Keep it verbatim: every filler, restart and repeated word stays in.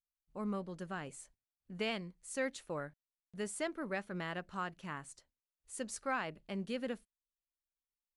or mobile device. Then, search for the Semper Reformata podcast. Subscribe and give it a